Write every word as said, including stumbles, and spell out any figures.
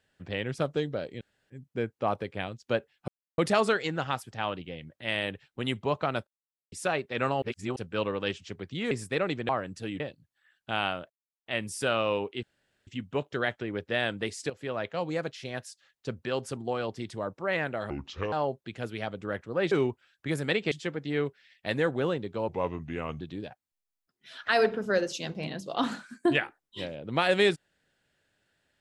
champagne or something, but you know, the thought that counts. But hotels are in the hospitality game. And when you book on a site, they don't always deal to build a relationship with you. They don't even know until you're in. Uh, and so if, if you book directly with them, they still feel like, oh, we have a chance to build some loyalty to our brand, our hotel, because we have a direct relationship, because in many cases with you, and they're willing to go above and beyond to do that. I would prefer this champagne as well. yeah. Yeah. yeah. The, I mean,